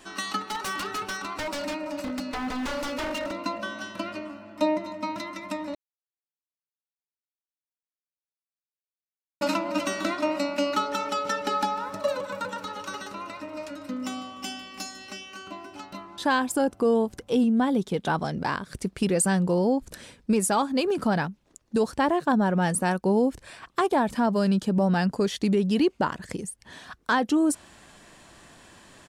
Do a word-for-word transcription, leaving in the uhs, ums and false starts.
شهرزاد گفت ای ملک جوانبخت. پیرزن گفت مزاح نمی کنم. دختر قمرمنظر گفت اگر توانی که با من کشتی بگیری برخیز. عجوز